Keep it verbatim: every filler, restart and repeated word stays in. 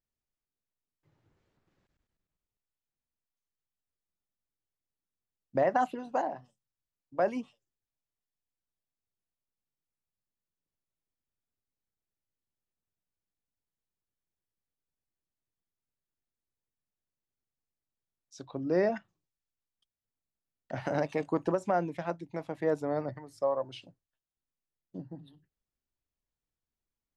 بعيد عن الفلوس بقى. بالي. بس الكلية. انا كان- كنت بسمع ان في حد اتنفى فيها زمان ايام الثورة، مش